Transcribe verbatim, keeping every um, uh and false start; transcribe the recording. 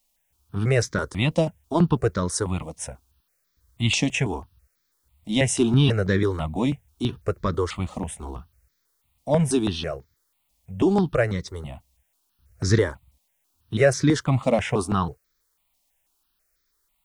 Вместо ответа он попытался вырваться. Еще чего. Я сильнее надавил ногой, и под подошвой хрустнуло. Он завизжал. Думал пронять меня. Зря. Я слишком хорошо знал,